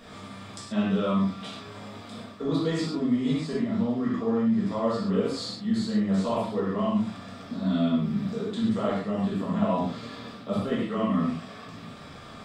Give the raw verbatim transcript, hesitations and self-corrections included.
And um, it was basically me sitting at home recording guitars and riffs using a software drum, um, a two-track drum kit from hell, a fake drummer.